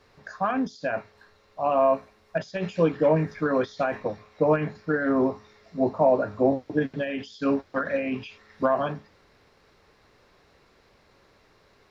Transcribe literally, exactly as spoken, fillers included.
concept of essentially going through a cycle, going through, we'll call it a golden age, silver age run.